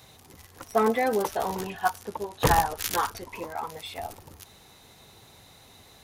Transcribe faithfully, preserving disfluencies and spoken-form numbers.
Sandra was the only Huxtable child not to appear on the show.